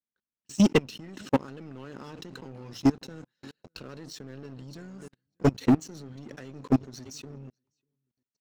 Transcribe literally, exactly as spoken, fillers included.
Sie enthielt vor allem neuartig arrangierte traditionelle Lieder und Tänze sowie Eigenkompositionen.